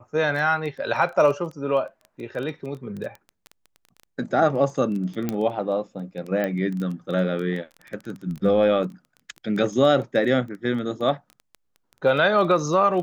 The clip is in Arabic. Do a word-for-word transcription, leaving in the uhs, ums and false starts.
حرفيا يعني حتى لو شفته دلوقتي يخليك تموت من الضحك. انت عارف اصلا فيلم واحد اصلا كان رايق جدا بطريقه غبيه، حته اللي هو يقعد كان جزار تقريبا في الفيلم ده صح؟ كان ايوه جزار